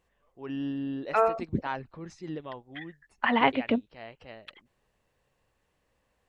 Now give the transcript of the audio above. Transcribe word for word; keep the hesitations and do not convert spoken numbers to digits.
اه والاستاتيك بتاع الكرسي اللي موجود. على حاجة كم. يعني ك ك